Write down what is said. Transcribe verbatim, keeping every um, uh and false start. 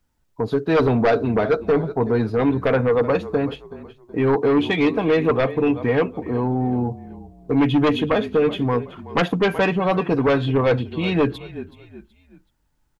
Com certeza, um baita, um baita tempo, por dois anos, o cara joga bastante. Eu, eu cheguei também a jogar por um tempo, eu, eu me diverti bastante, mano. Mas tu prefere jogar do quê? Tu gosta de jogar de killer?